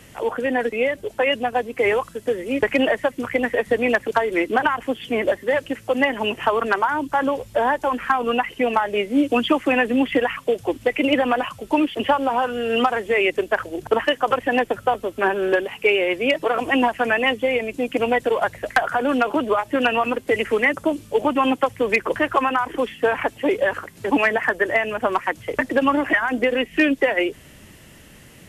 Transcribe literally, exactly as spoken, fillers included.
وخذينا رؤيات وقيدنا غادي كاي وقت التسجيل، لكن للاسف ما لقيناش اسامينا في القائمه، ما نعرفوش شنو الاسباب. كيف قلنا لهم تحاورنا معاهم قالوا هاتوا نحاولوا نحكيوا مع ليزي ونشوفوا ينجموش يلحقوكم، لكن اذا ما لحقوكمش ان شاء الله المره الجايه تنتخبوا. بالحقيقه برشا ناس اختلطت مع الحكايه هذه، ورغم انها فما ناس جايه مئتين كيلومتر واكثر. قالوا لنا غدوه اعطونا نوامر تليفوناتكم وغدوه نتصلوا بكم. الحقيقه ما نعرفوش حتى شيء اخر، هما الى حد الان ما فما حتى شيء. نقدر نروح عندي الرسوم تاعي